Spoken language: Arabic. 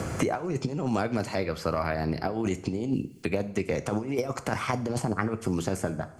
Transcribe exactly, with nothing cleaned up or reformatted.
دي اول اتنين هم اجمد حاجه بصراحه، يعني اول اتنين بجد كده. طب قولي لي ايه اكتر حد مثلا عجبك في المسلسل ده؟